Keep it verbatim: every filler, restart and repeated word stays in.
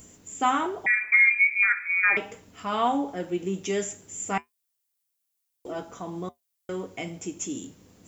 Some like how a religious site is a commercial entity.